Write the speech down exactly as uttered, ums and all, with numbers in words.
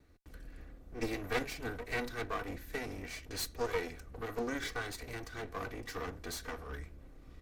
The invention of antibody phage display revolutionized antibody drug discovery.